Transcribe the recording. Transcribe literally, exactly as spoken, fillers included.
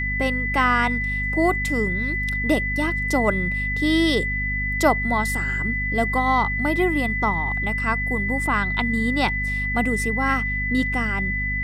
เป็นการพูดถึงเด็กยากจนที่จบม.สาม แล้วก็ไม่ได้เรียนต่อนะคะคุณผู้ฟังอันนี้เนี่ยมาดูซิว่ามีการ